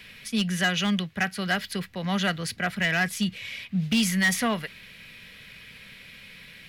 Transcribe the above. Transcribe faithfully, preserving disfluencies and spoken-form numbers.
z Zarządu Pracodawców Pomorza do spraw relacji biznesowych.